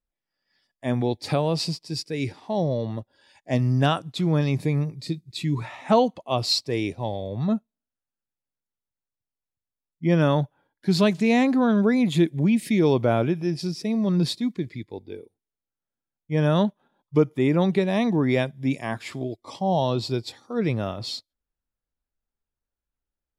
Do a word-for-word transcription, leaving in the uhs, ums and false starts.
and will tell us to stay home and not do anything to, to help us stay home. You know, because like the anger and rage that we feel about it is the same one the stupid people do. You know, but they don't get angry at the actual cause that's hurting us.